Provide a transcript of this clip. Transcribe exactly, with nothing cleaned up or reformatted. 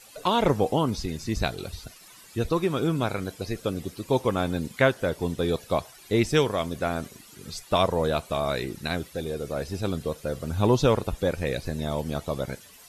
arvo on siinä sisällössä. Ja toki mä ymmärrän, että sitten on niinku kokonainen käyttäjäkunta, jotka ei seuraa mitään staroja tai näyttelijöitä tai sisällöntuottajia, vaan ne haluaa seurata perheenjäseniä ja omia kavereita.